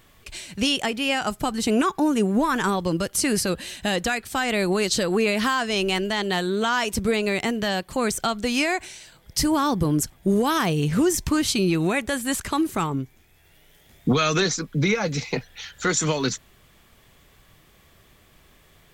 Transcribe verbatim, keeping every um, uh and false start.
the idea of publishing not only one album but two, so uh, Dark Fighter, which uh, we are having, and then uh, Lightbringer in the course of the year. Two albums. Why? Who's pushing you? Where does this come from? Well, this the idea. First of all, it's